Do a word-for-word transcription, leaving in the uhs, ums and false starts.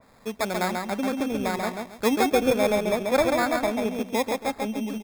click பண்ணோம்னா அது மட்டும் இல்லாம ரொம்ப பெரிய வேலை இல்லை, குறைவான டைம் எடுத்து போக்கஸா செஞ்சு